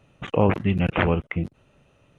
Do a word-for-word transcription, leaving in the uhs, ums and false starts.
of the networking